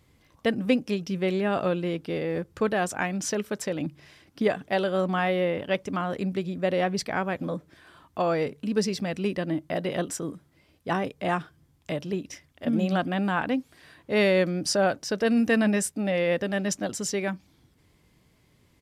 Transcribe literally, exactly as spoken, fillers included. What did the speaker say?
Den vinkel, de vælger at lægge på deres egen selvfortælling, giver allerede mig øh, rigtig meget indblik i, hvad det er, vi skal arbejde med. Og øh, lige præcis med atleterne er det altid, jeg er atlet af den ene eller den anden art, ikke? Øh, så så den, den, er næsten, øh, den er næsten altid sikker.